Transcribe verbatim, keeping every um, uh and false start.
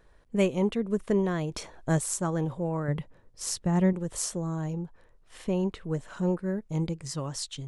They entered with the night, a sullen horde, spattered with slime, faint with hunger and exhaustion.